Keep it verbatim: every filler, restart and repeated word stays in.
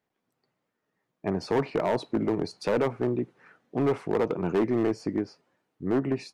Eine solche Ausbildung ist zeitaufwendig und erfordert ein regelmäßiges, möglichst